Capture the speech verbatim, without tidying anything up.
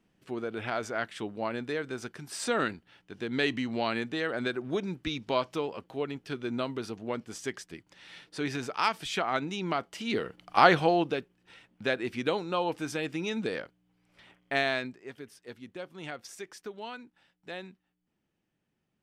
for that it has actual wine in there. There's a concern that there may be wine in there and that it wouldn't be batel according to the numbers of one to sixty. So he says, Af sha'ani matir. I hold that that if you don't know if there's anything in there, and if it's if you definitely have six to one, then